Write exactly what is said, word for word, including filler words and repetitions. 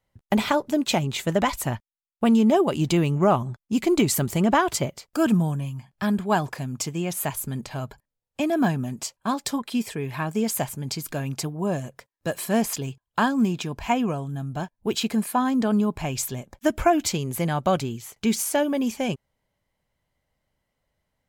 and help them change for the better. When you know what you're doing wrong, you can do something about it. Good morning and welcome to the Assessment Hub. In a moment, I'll talk you through how the assessment is going to work. But firstly, I'll need your payroll number, which you can find on your payslip. The proteins in our bodies do so many things.